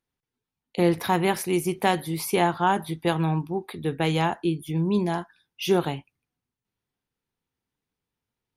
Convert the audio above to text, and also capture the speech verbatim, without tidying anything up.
Elle traverse les États du Ceará, du Pernambouc, de Bahia et du Minas Gerais.